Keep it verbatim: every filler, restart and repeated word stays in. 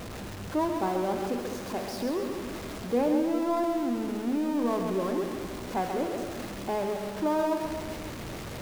probiotics capsule, Daneuron neurobion tablets, and